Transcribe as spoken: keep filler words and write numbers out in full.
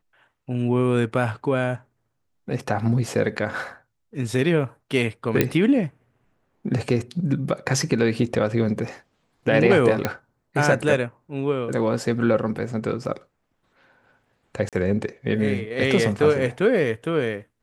Un huevo de Pascua. Estás muy cerca. ¿En serio? ¿Qué es Sí. comestible? Es que ba- casi que lo dijiste, básicamente. Le Un agregaste huevo. algo. Ah, Exacto. claro, un huevo. Pero vos siempre lo rompes antes de usarlo. Está excelente. Bien, Ey, bien. ey, Estos son estuve, fáciles. estuve, estuve.